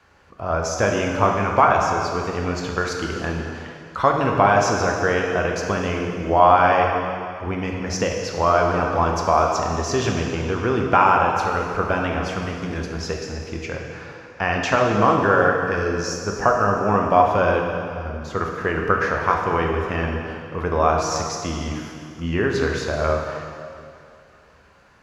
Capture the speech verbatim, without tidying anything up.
uh, studying cognitive biases with Amos Tversky. And cognitive biases are great at explaining why we make mistakes, why we have blind spots in decision making. They're really bad at sort of preventing us from making those mistakes in the future. And Charlie Munger is the partner of Warren Buffett, um, sort of created Berkshire Hathaway with him over the last sixty years or so.